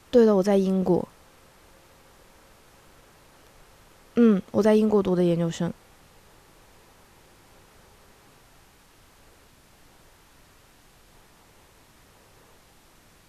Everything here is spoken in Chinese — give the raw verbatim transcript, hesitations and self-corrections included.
对的，我在英国。嗯，我在英国读的研究生。